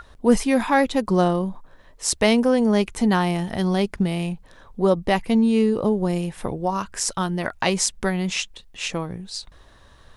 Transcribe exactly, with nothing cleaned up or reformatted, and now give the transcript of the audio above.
With your heart aglow, spangling Lake Tenaya and Lake May will beckon you away for walks on their ice-burnished shores.